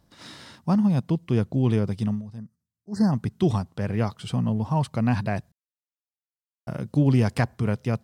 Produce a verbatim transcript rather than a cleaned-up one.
Vanhoja tuttuja kuulijoitakin on muuten useampi tuhat per jakso. Se on ollut hauska nähdä, että kuulijakäppyrät